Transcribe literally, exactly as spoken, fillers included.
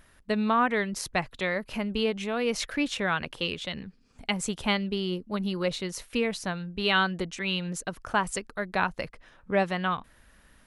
The modern Spectre can be a joyous creature on occasion, as he can be, when he wishes, fearsome beyond the dreams of classic or Gothic revenants.